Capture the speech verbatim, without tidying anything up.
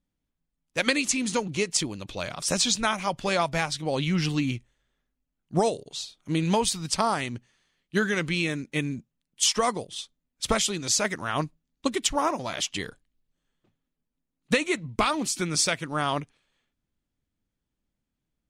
that many teams don't get to in the playoffs. That's just not how playoff basketball usually rolls. I mean, most of the time, you're going to be in, in struggles, especially in the second round. Look at Toronto last year. They get bounced in the second round